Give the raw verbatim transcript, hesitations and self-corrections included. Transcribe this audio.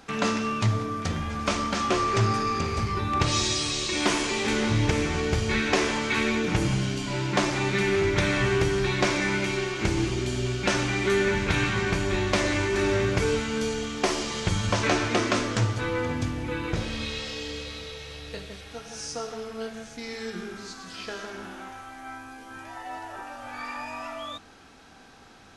Refuse to shine.